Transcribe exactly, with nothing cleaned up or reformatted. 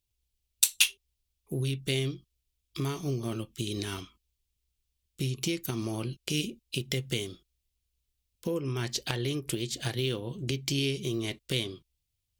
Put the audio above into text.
Wi pem ma ongolo pii nam. Pii tye ka mol ki ite pem. Pol mac aling twic aryo gitye inget pem.